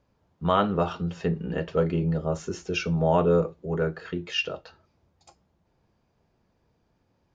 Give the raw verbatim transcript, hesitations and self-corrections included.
Mahnwachen finden etwa gegen rassistische Morde oder Krieg statt.